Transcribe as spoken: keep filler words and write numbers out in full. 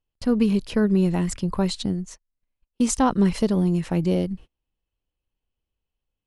Toby had cured me of asking questions. He stopped my fiddling if I did.